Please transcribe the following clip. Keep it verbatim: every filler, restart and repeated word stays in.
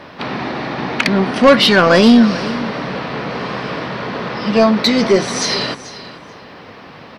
Unfortunately, I don't do this